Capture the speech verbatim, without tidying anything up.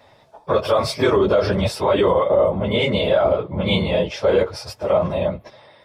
протранслирую даже не свое мнение, а мнение человека со стороны